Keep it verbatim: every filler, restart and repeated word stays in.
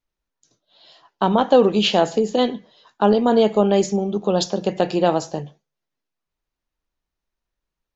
Amateur gisa hasi zen Alemaniako nahiz munduko lasterketak irabazten.